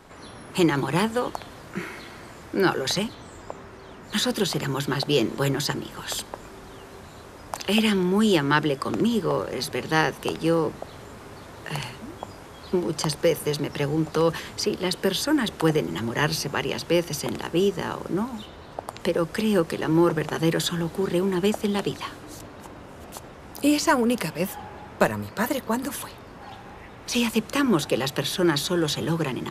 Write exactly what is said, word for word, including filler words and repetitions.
¿Enamorado? No lo sé. Nosotros éramos más bien buenos amigos. Era muy amable conmigo. Es verdad que yo... Eh, muchas veces me pregunto si las personas pueden enamorarse varias veces en la vida o no. Pero creo que el amor verdadero solo ocurre una vez en la vida. ¿Y esa única vez? Para mi padre, ¿cuándo fue? Si aceptamos que las personas solo se logran enamorar,